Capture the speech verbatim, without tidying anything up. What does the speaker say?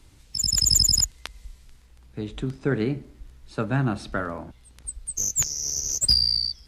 Page two thirty, Savannah Sparrow.